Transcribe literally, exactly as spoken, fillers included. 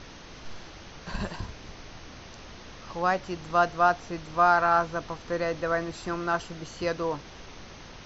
хватит два двадцать два раза повторять, давай начнем нашу беседу.